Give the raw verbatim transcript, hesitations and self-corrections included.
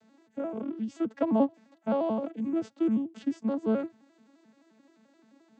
výsledkama investorů při snaze